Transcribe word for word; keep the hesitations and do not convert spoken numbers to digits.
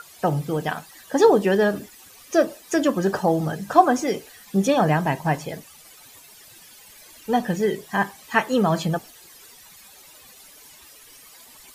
动作这样。可是我觉得这这就不是抠门，抠门是你今天有两百块钱，那可是他他一毛钱都